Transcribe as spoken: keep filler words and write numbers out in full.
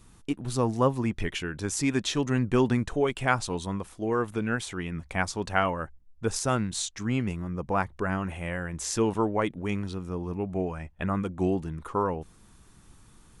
It was a lovely picture to see the children building toy castles on the floor of the nursery in the castle tower, the sun streaming on the black-brown hair and silver-white wings of the little boy and on the golden curl.